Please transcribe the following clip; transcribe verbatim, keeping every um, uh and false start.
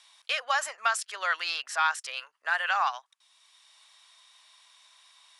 It wasn't muscularly exhausting, not at all.